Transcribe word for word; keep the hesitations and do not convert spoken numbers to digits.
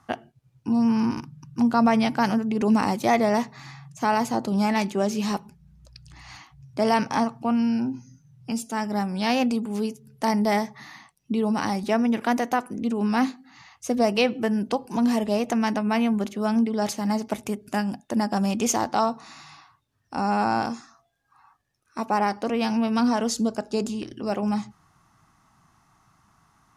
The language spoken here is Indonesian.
mengkampanyekan untuk di rumah aja adalah salah satunya Najwa Shihab. Dalam akun Instagramnya yang diberi tanda di rumah aja menunjukkan tetap di rumah sebagai bentuk menghargai teman-teman yang berjuang di luar sana seperti tenaga medis atau uh, aparatur yang memang harus bekerja di luar rumah.